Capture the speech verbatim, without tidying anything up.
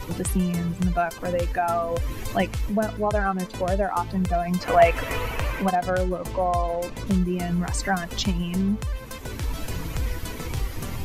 the scenes in the book where they go, like, wh- while they're on their tour, they're often going to, like, whatever local Indian restaurant chain